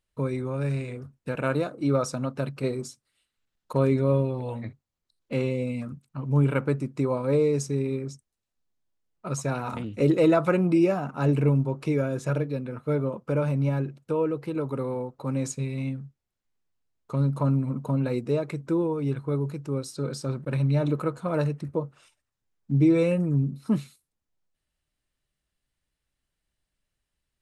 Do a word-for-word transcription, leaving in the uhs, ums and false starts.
código de Terraria y vas a notar que es código eh, muy repetitivo a veces. O sea, Ey, él, él aprendía al rumbo que iba desarrollando el juego, pero genial todo lo que logró con ese, con, con, con la idea que tuvo y el juego que tuvo, esto está súper genial. Yo creo que ahora ese tipo vive en,